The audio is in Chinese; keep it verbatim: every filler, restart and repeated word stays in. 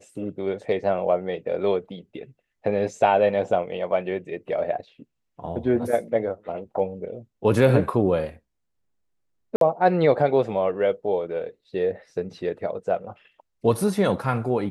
适度的配上完美的落地点，才能刹在那上面，要不然就会直接掉下去。哦、我觉得那那个蛮攻的，我觉得很酷哎、欸。对啊，啊，你有看过什么 Red Bull 的一些神奇的挑战吗？我之前有看过一